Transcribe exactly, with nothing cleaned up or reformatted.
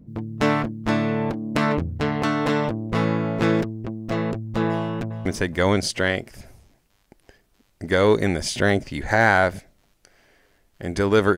I'm going to say go in strength. Go in the strength you have and deliver